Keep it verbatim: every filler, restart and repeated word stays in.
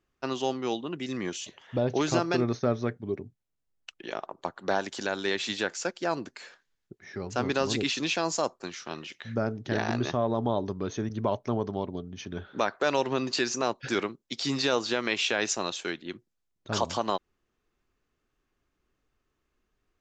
tane zombi olduğunu bilmiyorsun. Belki O yüzden katlar ben arası erzak bulurum. ya bak belkilerle yaşayacaksak yandık. Bir şey Sen olmaz birazcık moruk. işini şansa attın şu ancık. Ben kendimi Yani sağlama aldım. Böyle senin gibi atlamadım ormanın içine. bak ben ormanın içerisine atlıyorum. İkinci alacağım eşyayı sana söyleyeyim. Tamam. Katana.